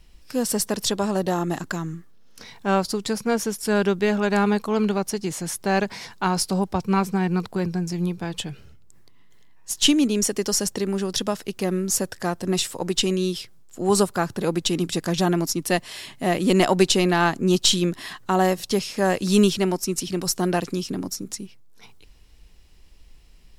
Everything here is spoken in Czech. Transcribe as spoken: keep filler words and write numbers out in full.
Sester třeba hledáme a kam? V současné době hledáme kolem dvacet sester a z toho patnáct na jednotku intenzivní péče. S čím jiným se tyto sestry můžou třeba v I K E M setkat, než v obyčejných, v úvozovkách, tedy obyčejných, protože každá nemocnice je neobyčejná něčím, ale v těch jiných nemocnicích nebo standardních nemocnicích?